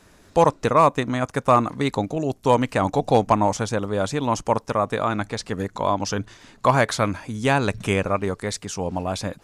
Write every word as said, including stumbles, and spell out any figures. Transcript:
Sporttiraati, me jatketaan viikon kuluttua, mikä on kokoonpano, se selviää silloin. Sporttiraati aina keskiviikkoaamuisin kahdeksan jälkeen Radio Keski-Suomalaisen